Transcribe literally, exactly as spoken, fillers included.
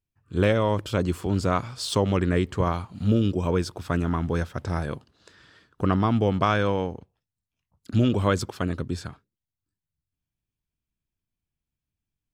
Leo tutajifunza somo linaitwa Mungu hawezi kufanya mambo yafuatayo. Kuna mambo ambayo Mungu hawezi kufanya kabisa.